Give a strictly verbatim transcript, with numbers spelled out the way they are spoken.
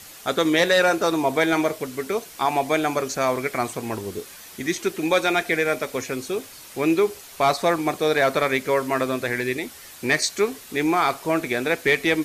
ಅಥವಾ ಮೇಲೆ ಇರೋಂಥ ಒಂದು ಮೊಬೈಲ್ ನಂಬರ್ ಕೊಟ್ಬಿಟ್ಟು ಆ ಮೊಬೈಲ್ ನಂಬರ್ಗೆ ಸಹ ಅವ್ರಿಗೆ ಟ್ರಾನ್ಸ್ಫರ್ ಮಾಡ್ಬೋದು. ಇದಿಷ್ಟು ತುಂಬ ಜನ ಕೇಳಿರೋಂಥ ಕ್ವಶನ್ಸು. ಒಂದು, ಪಾಸ್ವರ್ಡ್ ಮರ್ತೋದ್ರೆ ಯಾವ ಥರ ರಿಕವರ್ ಮಾಡೋದು ಅಂತ ಹೇಳಿದ್ದೀನಿ. ನೆಕ್ಸ್ಟು ನಿಮ್ಮ ಅಕೌಂಟ್ಗೆ ಅಂದರೆ ಪೇ ಟಿ ಎಮ್